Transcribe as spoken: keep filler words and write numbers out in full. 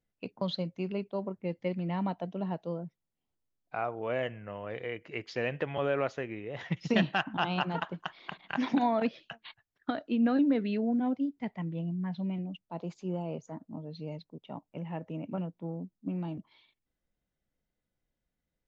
que consentirla y todo porque terminaba matándolas a todas. Ah, bueno, e- e- excelente modelo a seguir, ¿eh? Sí, imagínate. No, y, y no, y me vi una ahorita también más o menos parecida a esa, no sé si has escuchado, El jardín, bueno, tú me imagino,